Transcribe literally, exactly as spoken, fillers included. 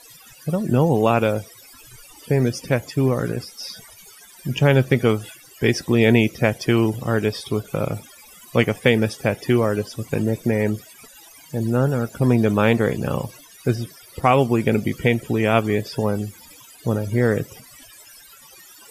I don't know a lot of famous tattoo artists. I'm trying to think of basically any tattoo artist with a, like a famous tattoo artist with a nickname, and none are coming to mind right now. This is probably going to be painfully obvious when, when I hear it.